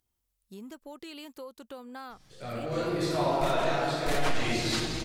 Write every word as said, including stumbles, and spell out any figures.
இந்த போட்டியிலயும் தோத்துட்டோம்னா